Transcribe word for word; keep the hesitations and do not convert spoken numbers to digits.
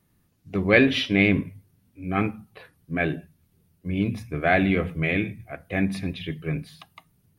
The Welsh name Nantmel means the valley of Mael, a tenth century prince.